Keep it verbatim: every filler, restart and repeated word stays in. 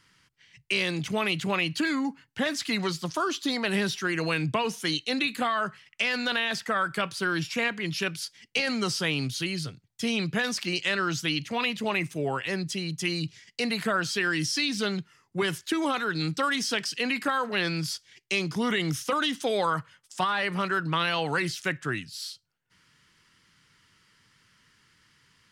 In twenty twenty-two, Penske was the first team in history to win both the IndyCar and the NASCAR Cup Series championships in the same season. Team Penske enters the twenty twenty-four N T T IndyCar Series season with two hundred thirty-six IndyCar wins, including thirty-four five hundred mile race victories.